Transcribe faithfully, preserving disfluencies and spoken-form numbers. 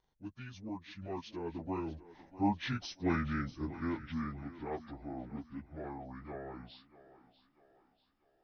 With these words she marched out of the room, her cheeks flaming, and Aunt Jane looked after her with admiring eyes.